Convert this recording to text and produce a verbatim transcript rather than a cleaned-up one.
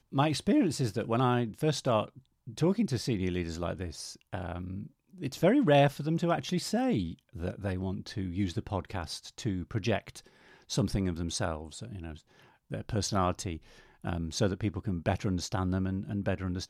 My experience is that when I first start talking to senior leaders like this, um, it's very rare for them to actually say that they want to use the podcast to project something of themselves, you know, their personality, um, so that people can better understand them and, and better understand